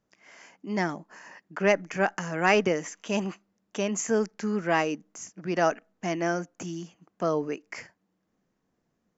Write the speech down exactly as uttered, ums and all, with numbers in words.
Now, Grab dri- uh, riders can cancel two rides without penalty per week.